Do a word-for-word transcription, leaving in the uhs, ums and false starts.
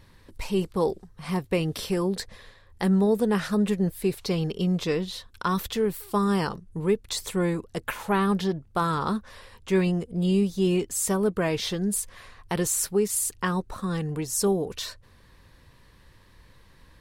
people have been killed and more than one hundred fifteen injured after a fire ripped through a crowded bar during New Year celebrations at a Swiss alpine resort.